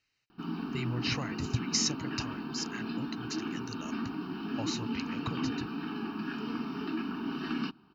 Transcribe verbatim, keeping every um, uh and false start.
They were tried three separate times and ultimately ended up also being acquitted.